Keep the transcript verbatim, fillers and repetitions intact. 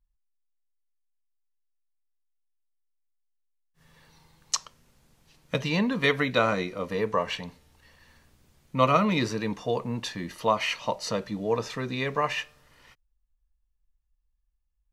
At the end of every day of airbrushing, not only is it important to flush hot soapy water through the airbrush,